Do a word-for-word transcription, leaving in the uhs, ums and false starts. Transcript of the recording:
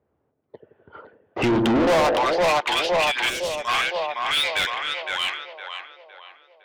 Theodora, Theodora, Theodora, Theodora, Theodora,